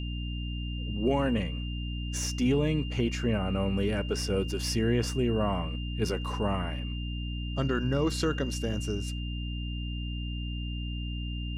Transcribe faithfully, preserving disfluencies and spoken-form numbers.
Warning. Stealing Patreon-only episodes of Seriously Wrong is a crime. Under no circumstances